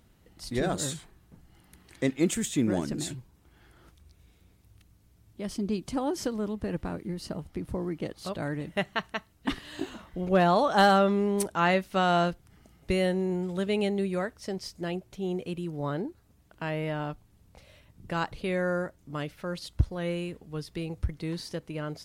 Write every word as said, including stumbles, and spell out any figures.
Yes. And interesting resume. ones. Yes, indeed. Tell us a little bit about yourself before we get started. Oh. Well, um, I've uh, been living in New York since nineteen eighty-one. I uh, got here. My first play was being produced at the On-